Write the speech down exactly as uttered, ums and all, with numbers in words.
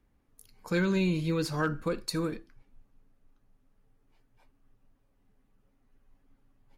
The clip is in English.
Clearly he was hard put to it.